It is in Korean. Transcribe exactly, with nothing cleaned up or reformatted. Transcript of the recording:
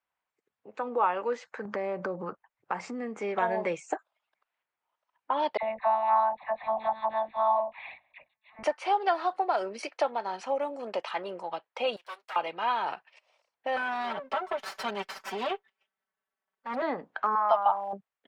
정보 알고 싶은데 너 뭐 맛있는 집 아는 어. 데 있어? 아, 내가 사실 살아서 진짜 체험장 하고만 음식점만 한 서른 군데 다닌 것 같아, 이번 달에만. 음, 어떤 걸 추천해주지? 나는 어,